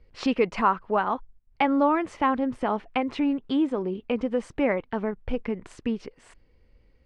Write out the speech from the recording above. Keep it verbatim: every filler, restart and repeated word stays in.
She could talk well, and Lawrence found himself entering easily into the spirit of her piquant speeches.